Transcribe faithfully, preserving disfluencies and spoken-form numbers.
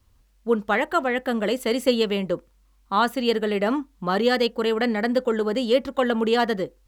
உன் பழக்கவழக்கங்களை சரிசெய்ய வேண்டும். ஆசிரியர்களிடம் மரியாதைக்குறைவுடன் நடந்து கொள்ளுவது ஏற்றுக்கொள்ள முடியாதது.